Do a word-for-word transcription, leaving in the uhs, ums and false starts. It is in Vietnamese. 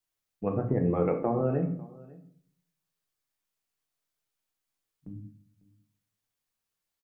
Muốn phát triển mở rộng to hơn đấy. Ừ.